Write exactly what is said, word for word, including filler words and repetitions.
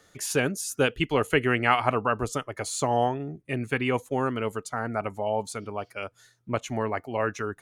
sense that people are figuring out how to represent like a song in video form, and over time that evolves into like a much more like larger